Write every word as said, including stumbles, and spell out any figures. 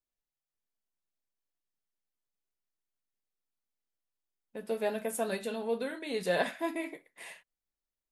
Eu tô vendo que essa noite eu não vou dormir já.